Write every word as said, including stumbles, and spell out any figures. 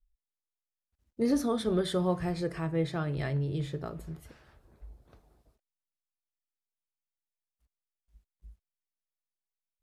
你是从什么时候开始咖啡上瘾啊？你意识到自己？